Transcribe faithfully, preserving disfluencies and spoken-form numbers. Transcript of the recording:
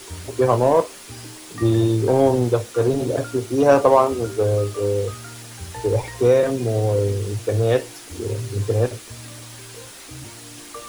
وفيها نار، بيقوموا مدخلين الأكل فيها طبعا ب- ب- بإحكام وإمكانيات إمكانيات